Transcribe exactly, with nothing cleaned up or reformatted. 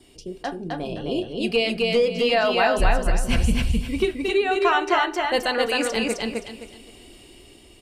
of May. May. You get, you get video, video, why was I, why was I, I was you get video, video content, content that's unreleased, that's unreleased and, and, and, and, and